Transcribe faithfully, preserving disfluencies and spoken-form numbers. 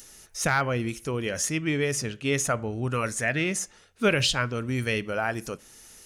Szávai Viktória színművész és G. Szabó Hunor zenész Vörös Sándor műveiből állított